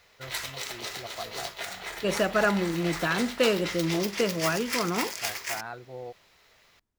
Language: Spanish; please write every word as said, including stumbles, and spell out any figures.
No sé cómo se dice la palabra. Que sea para mutante, que te mutes o algo, ¿no? Acá algo